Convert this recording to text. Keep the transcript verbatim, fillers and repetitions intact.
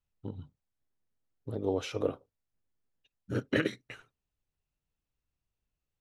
إمم. من جوّه الشجرة.